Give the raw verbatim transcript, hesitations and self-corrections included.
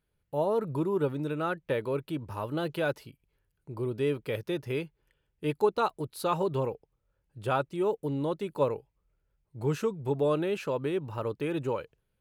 और गुरु रवीन्द्रनाथ टैगोर की भावना क्या थी गुरुदेव कहते थे एकोता उत्साह धरो जातियों उन्नति करो घुशुक भुबॉने शॉबे भारोतेर जॉय।